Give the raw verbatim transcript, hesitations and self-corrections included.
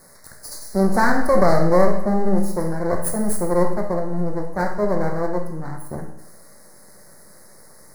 Intanto Bangor conduce una relazione segreta con l'amministratore della robot mafia.